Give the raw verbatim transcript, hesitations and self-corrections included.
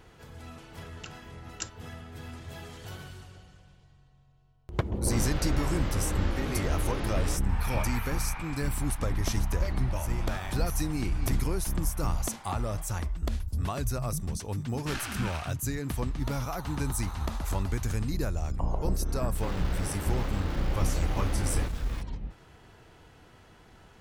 Sie sind die berühmtesten, die erfolgreichsten, die besten der Fußballgeschichte. Platini, die größten Stars aller Zeiten. Malte Asmus und Moritz Knorr erzählen von überragenden Siegen, von bitteren Niederlagen und davon, wie sie wurden, was sie heute sind.